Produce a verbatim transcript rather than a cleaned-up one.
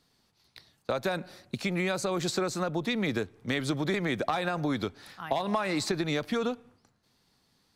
Zaten İkinci Dünya Savaşı sırasında bu değil miydi? Mevzu bu değil miydi? Aynen buydu. Aynen. Almanya istediğini yapıyordu.